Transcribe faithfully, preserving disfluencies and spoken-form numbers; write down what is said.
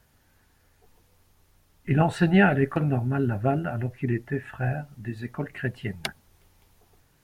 Il enseigna à l'École normale Laval alors qu'il était frère des écoles chrétiennes.